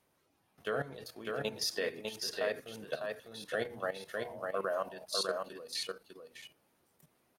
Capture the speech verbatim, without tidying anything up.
During its weakening stage, the typhoon dumped extreme rainfall around its circulation.